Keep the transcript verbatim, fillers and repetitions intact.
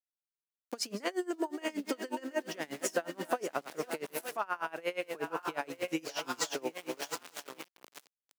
Così, nel momento dell'emergenza non fai altro che fare quello che hai deciso.